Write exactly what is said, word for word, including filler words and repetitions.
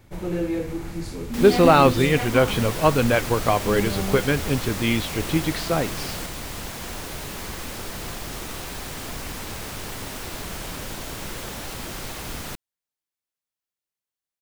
This allows the introduction of other network operators' equipment into these strategic sites.